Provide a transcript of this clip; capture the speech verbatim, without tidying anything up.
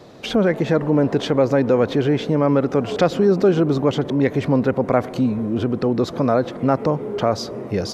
Myślę, że jakieś argumenty trzeba znajdować. Jeżeli się nie ma merytorycznego czasu, jest dość, żeby zgłaszać jakieś mądre poprawki, żeby to udoskonalać. Na to czas jest.